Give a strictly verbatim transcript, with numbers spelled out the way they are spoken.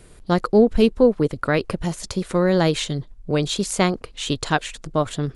Like all people with a great capacity for elation, when she sank, she touched the bottom.